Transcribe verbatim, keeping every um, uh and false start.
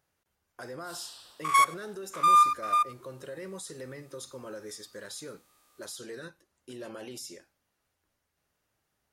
Además, encarnando esta música encontraremos elementos como la desesperación, la soledad y la malicia.